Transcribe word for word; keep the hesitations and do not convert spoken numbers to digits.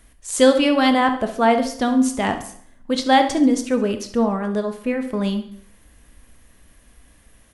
Sylvia went up the flight of stone steps, which led to Mister Waite's door a little fearfully.